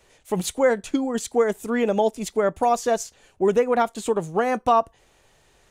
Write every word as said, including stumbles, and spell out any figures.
from Square two or Square three in a multi-square process, where they would have to sort of ramp up